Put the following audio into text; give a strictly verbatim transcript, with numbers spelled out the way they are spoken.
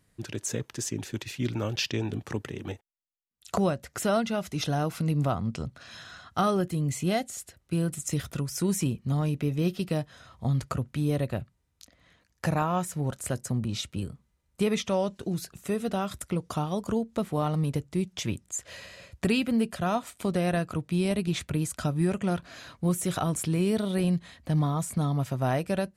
und Rezepte sind für die vielen anstehenden Probleme. Gut, die Gesellschaft ist laufend im Wandel. Allerdings jetzt bildet sich daraus neue Bewegungen und Gruppierungen. Graswurzeln zum Beispiel. Die besteht aus fünfundachtzig Lokalgruppen, vor allem in der Deutschschweiz. Treibende Kraft von dieser Gruppierung ist Priska Würgler, die sich als Lehrerin den Massnahmen verweigert